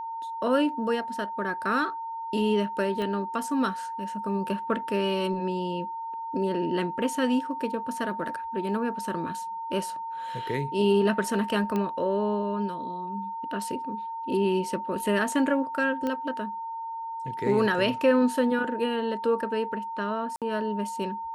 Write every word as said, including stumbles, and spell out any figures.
hoy voy a pasar por acá y después ya no paso más. Eso como que es porque mi, mi- la empresa dijo que yo pasara por acá, pero yo no voy a pasar más. Eso. Ok. Y las personas quedan como, oh, no, así. como- Y se, po- se hacen rebuscar la plata. Ok, Hubo una vez entiendo. que un señor eh, le tuvo que pedir prestado así al vecino.